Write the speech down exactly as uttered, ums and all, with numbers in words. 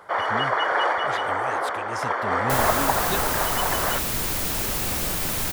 Je connais cette tune-là.